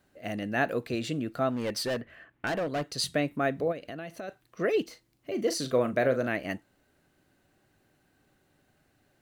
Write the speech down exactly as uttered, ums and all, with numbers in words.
And in that occasion, you calmly had said, "I don't like to spank my boy," and I thought, great, hey, this is going better than I anticipated.